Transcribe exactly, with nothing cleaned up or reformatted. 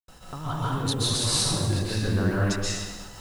I was in the night.